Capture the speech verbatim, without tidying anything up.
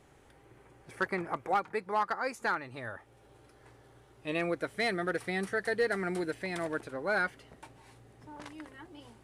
There's freaking a block, big block of ice down in here. And then with the fan, remember the fan trick I did? I'm going to move the fan over to the left. It's all you, not me.